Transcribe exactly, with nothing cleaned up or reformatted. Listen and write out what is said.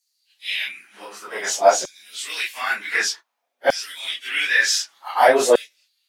And what was the biggest lesson? It was really fun because as we were going through this, I was like,